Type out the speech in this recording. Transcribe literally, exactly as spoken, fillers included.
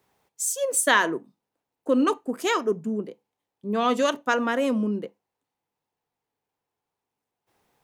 Siin Saalum ko nokku kewɗo duunde, Niodior Palmarin munde.